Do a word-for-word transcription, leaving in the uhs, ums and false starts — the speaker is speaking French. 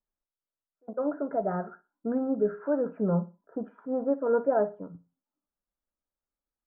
C'est donc son cadavre, muni de faux documents, qui est utilisé pour l'opération.